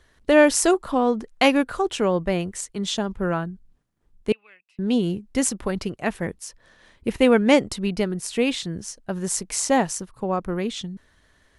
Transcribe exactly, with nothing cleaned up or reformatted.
There are so-called agricultural banks in Champaran. They were, to me, disappointing efforts, if they were meant to be demonstrations of the success of cooperation.